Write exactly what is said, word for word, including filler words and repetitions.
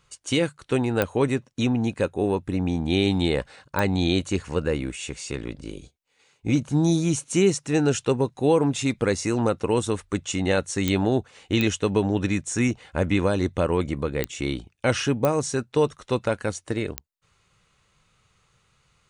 тех, кто не находит им никакого применения, а не этих выдающихся людей. Ведь неестественно, чтобы кормчий просил матросов подчиняться ему или чтобы мудрецы обивали пороги богачей. Ошибался тот, кто так острил.